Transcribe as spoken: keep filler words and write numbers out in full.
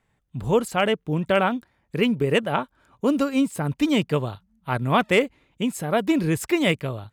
ᱵᱷᱳᱨ ᱥᱟᱲᱮ ᱯᱩᱱ ᱴᱟᱲᱟᱝ ᱨᱮᱧ ᱵᱮᱨᱮᱫᱼᱟ ᱩᱱᱫᱚ ᱤᱧ ᱥᱟᱹᱱᱛᱤᱧ ᱟᱹᱭᱠᱟᱹᱣᱟ ᱟᱨ ᱱᱚᱶᱟᱛᱮ ᱤᱧ ᱥᱟᱨᱟᱫᱤᱱ ᱨᱟᱹᱥᱠᱟᱹᱧ ᱟᱹᱭᱠᱟᱹᱣᱟ ᱾